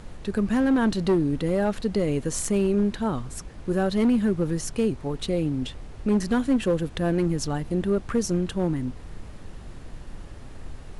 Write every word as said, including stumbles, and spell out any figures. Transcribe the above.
To compel a man to do, day after day, the same task, without any hope of escape or change, means nothing short of turning his life into a prison torment.